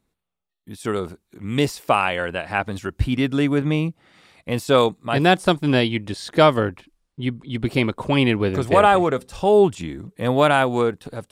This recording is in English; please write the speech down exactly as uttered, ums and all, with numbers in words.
sort of misfire that happens repeatedly with me. And so my- And that's something that you discovered, you you became acquainted with. Because what I would have told you and what I would have